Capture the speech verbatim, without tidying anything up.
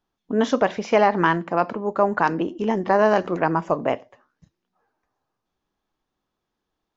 Una superfície alarmant que va provocar un canvi i l'entrada del programa Foc Verd.